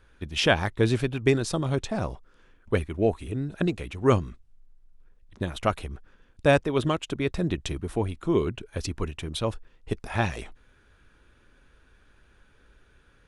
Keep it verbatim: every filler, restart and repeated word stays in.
did the shack as if it had been a summer hotel, where he could walk in and engage a room. It now struck him that there was much to be attended to before he could, as he put it to himself, hit the hay.